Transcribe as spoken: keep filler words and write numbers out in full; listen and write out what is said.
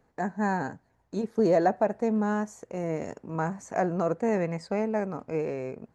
Ajá, y fui a la parte más, eh, más al norte de Venezuela, no, eh,